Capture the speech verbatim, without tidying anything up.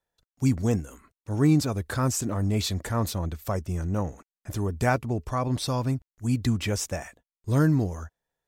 We win them. Marines are the constant our nation counts on to fight the unknown. And through adaptable problem solving, we do just that. Learn more